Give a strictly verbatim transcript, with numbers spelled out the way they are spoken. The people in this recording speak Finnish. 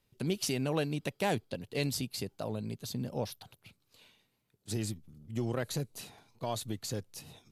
Että miksi en ole niitä käyttänyt? En siksi, että olen niitä sinne ostanut. Siis juurekset, kasvikset,